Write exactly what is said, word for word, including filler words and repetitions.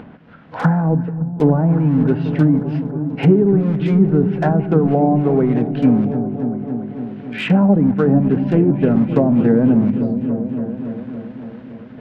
Crowds lining the streets, hailing Jesus as their long-awaited king, shouting for him to save them from their enemies.